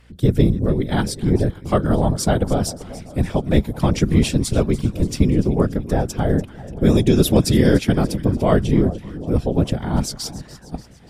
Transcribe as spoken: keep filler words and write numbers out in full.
giving, where we ask you to partner alongside of us and help make a contribution so that we can continue the work of Dad's Hired. We only do this once a year, try not to bombard you with a whole bunch of asks.